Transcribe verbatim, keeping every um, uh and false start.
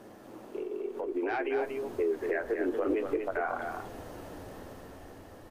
eh, ordinario que se hace mensualmente para